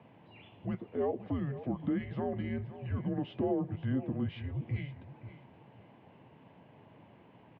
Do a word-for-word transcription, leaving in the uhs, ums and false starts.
Without food for days on end, you're going to starve to death unless you eat.